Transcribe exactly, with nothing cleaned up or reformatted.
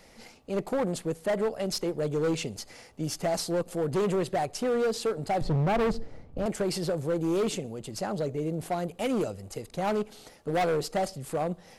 in accordance with federal and state regulations. These tests look for dangerous bacteria, certain types of metals, and traces of radiation, which it sounds like they didn't find any of in Tift County. The water is tested from